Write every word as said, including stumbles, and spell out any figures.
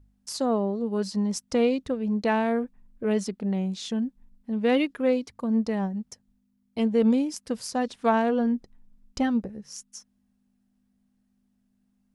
Saul was in a state of entire resignation and very great content in the midst of such violent tempests.